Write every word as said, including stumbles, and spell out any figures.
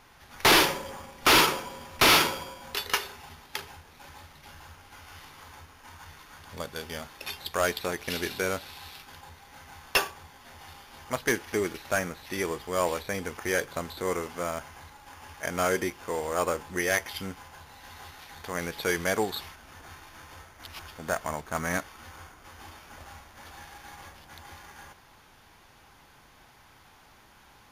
Let the uh, spray soak in a bit better. Must be to do with the stainless steel as well. They seem to create some sort of uh, anodic or other reaction between the two metals. And that one will come out.